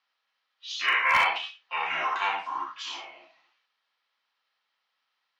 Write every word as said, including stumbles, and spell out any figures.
Step out of your comfort zone.